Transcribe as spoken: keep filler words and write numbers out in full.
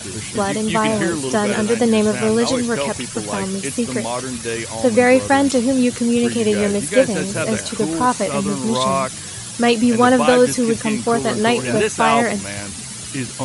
blood and violence done under the name of religion were kept profoundly secret. The very friend to whom you communicated your misgivings as to the prophet and his mission might be one of those who would come forth at night with fire and